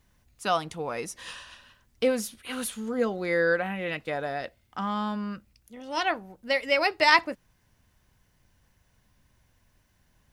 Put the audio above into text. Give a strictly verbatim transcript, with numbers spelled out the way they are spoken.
selling toys. It was it was real weird. I didn't get it. Um, There's a lot of... They went back with...